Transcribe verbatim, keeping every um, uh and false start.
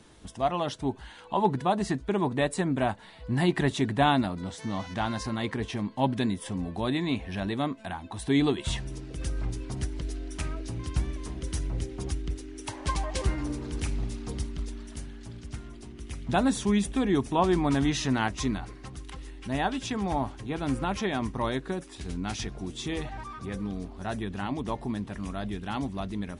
U stvaralaštvu ovog dvadeset prvog decembra, najkraćeg dana, odnosno dana sa najkraćom obdanicom u godini, želi vam Ranko Stojilović. Danas u istoriju plovimo na više načina. Najavit ćemo jedan značajan projekat naše kuće, jednu radiodramu, dokumentarnu radiodramu Vladimira